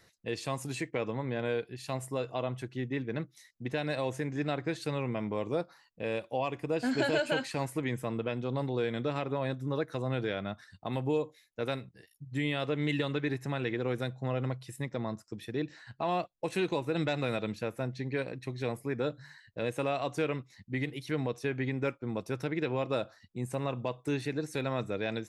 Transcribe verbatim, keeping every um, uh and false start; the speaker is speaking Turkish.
E, şansı düşük bir adamım. Yani şansla aram çok iyi değil benim. Bir tane o senin dediğin arkadaş tanırım ben bu arada. E, o arkadaş mesela çok şanslı bir insandı. Bence ondan dolayı oynuyordu. Harbiden oynadığında da kazanıyordu yani. Ama bu zaten dünyada milyonda bir ihtimalle gelir. O yüzden kumar oynamak kesinlikle mantıklı bir şey değil. Ama o çocuk olsaydım ben de oynarım şahsen. Çünkü çok şanslıydı. E, mesela atıyorum bir gün iki bin batıyor, bir gün dört bin batıyor. Tabii ki de bu arada insanlar battığı şeyleri söylemezler. Yani